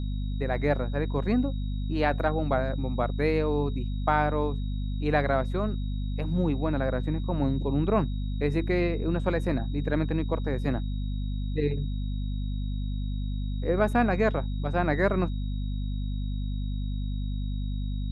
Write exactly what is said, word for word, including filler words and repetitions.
de la guerra, sale corriendo y atrás bomba- bombardeos, disparos, y la grabación es muy buena, la grabación es como en- con un dron, es decir que es una sola escena, literalmente no hay corte de escena. Eh, es basada en la guerra, basada en la guerra, no